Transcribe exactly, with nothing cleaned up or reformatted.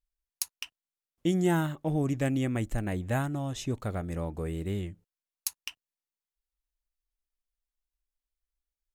inya ũhũrithanie maita na ithano ciũkaga mĩrongo ĩrĩ.